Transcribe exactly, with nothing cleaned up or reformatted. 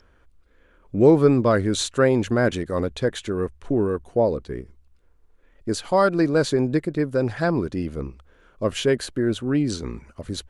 woven by his strange magic on a texture of poorer quality, is hardly less indicative than Hamlet even, of Shakespeare's reason, of his